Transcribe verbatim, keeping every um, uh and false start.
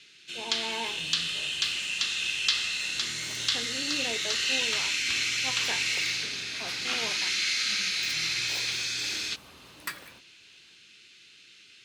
แกฉันไม่มีอะไรจะพูดหรอกนอกจากขอโทษอ่ะ